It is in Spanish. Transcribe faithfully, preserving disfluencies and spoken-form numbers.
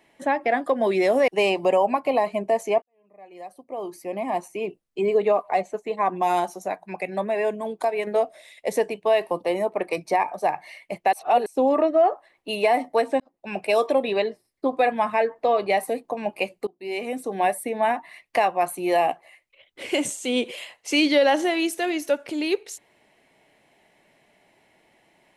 pensaba que eran como videos de, de broma que la gente hacía, pero en realidad su producción es así. Y digo yo, a eso sí jamás, o sea, como que no me veo nunca viendo ese tipo de contenido porque ya, o sea, está absurdo y ya después es como que otro nivel súper más alto, ya eso es como que estupidez en su máxima capacidad. Sí, sí, yo las he visto, he visto clips